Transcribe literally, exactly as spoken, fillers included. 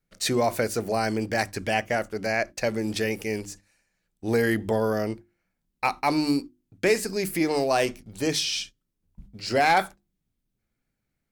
two offensive linemen back to back after that, Tevin Jenkins, Larry Borom. I- I'm basically feeling like this sh- draft